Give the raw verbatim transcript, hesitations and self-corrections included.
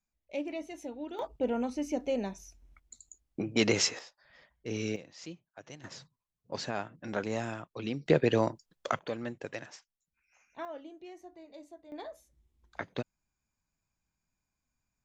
Es Grecia seguro, pero no sé si Atenas. Grecias. Eh, sí, Atenas. O sea, en realidad Olimpia, pero actualmente Atenas. Ah, Olimpia es, Ate- es Atenas. Actual-